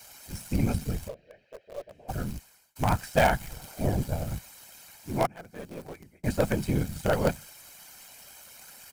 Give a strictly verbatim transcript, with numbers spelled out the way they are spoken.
seamlessly so that feel like a modern mock stack, and uh, you want to have a good idea of what you're getting yourself into to start with.